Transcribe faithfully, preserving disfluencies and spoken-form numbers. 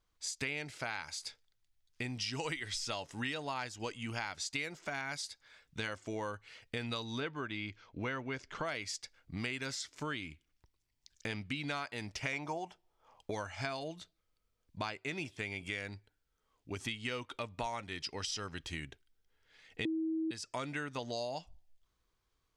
Stand fast. Enjoy yourself. Realize what you have. Stand fast, therefore, in the liberty wherewith Christ made us free, and be not entangled or held by anything again with the yoke of bondage or servitude. It is under the law.